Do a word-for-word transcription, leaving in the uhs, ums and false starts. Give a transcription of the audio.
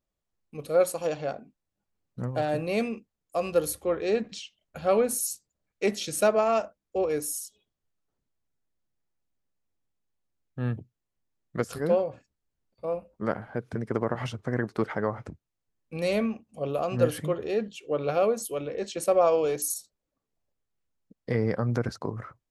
متغير صحيح يعني. اه آه كده. نيم اندرسكور ايدج هاوس اتش سبعة او اس. مم. بس كده. اختار. اه. لا هات تاني كده بروح عشان فاكرك بتقول حاجة واحدة. نيم ولا ماشي. اندرسكور ايدج ولا هاوس ولا اتش سبعة او اس؟ ايه اندرسكور.